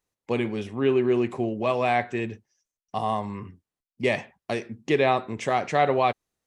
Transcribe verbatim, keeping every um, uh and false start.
but it was really, really cool. Well acted. Um, yeah, I get out and try, try to watch